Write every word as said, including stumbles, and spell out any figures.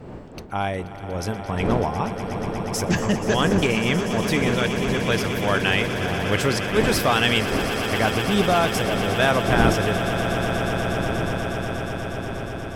I wasn't playing a lot, except for one game. Well, two games. I did play some Fortnite, uh, which was which was fun. I mean, I got the V-Bucks, I got the Battle Pass, I did